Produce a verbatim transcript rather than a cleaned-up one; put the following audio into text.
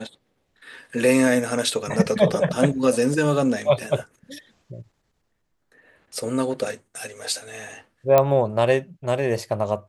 恋愛の話とかになった途端、単語が全然わかんないみたいな、そんなことあり、ありましたね。それはもう慣れ、慣れでしかなかっ